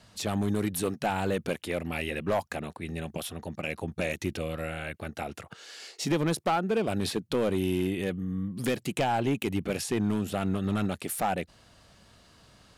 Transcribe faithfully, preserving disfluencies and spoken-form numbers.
diciamo in orizzontale, perché ormai le bloccano, quindi non possono comprare competitor e quant'altro. Si devono espandere, vanno in settori ehm, verticali che di per sé non hanno, non hanno a che fare